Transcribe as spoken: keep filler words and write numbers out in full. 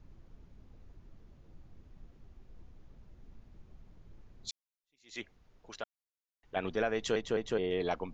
Sí, sí, sí, justo. La Nutella, de hecho, hecho, hecho, eh, la compré